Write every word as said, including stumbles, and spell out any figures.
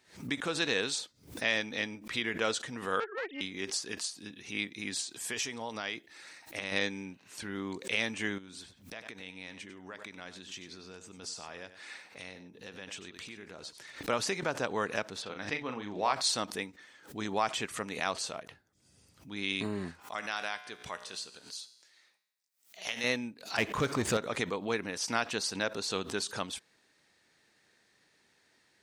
because it is. And and Peter does convert. He, it's it's he he's fishing all night, and through Andrew's beckoning, Andrew recognizes Jesus as the Messiah, and eventually Peter does. But I was thinking about that word episode, and I think when we watch something, we watch it from the outside. We mm. are not active participants. And then I quickly thought, okay, but wait a minute, it's not just an episode. This comes